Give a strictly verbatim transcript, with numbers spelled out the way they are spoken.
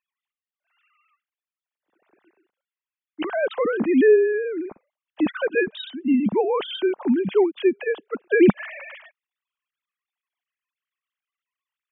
Diskrepans i vores kommunikation til despoten.